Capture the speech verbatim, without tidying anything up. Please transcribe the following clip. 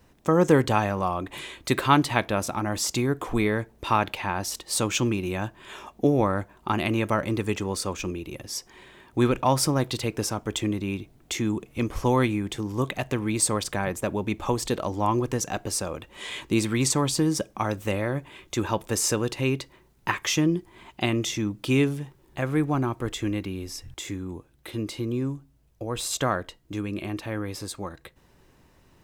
further dialogue to contact us on our Steer Queer podcast social media or on any of our individual social medias. We would also like to take this opportunity to implore you to look at the resource guides that will be posted along with this episode. These resources are there to help facilitate action and to give everyone opportunities to continue or start doing anti-racist work.